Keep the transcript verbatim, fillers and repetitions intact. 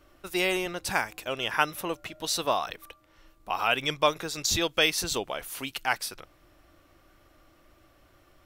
of the alien attack, only a handful of people survived, by hiding in bunkers and sealed bases or by freak accident.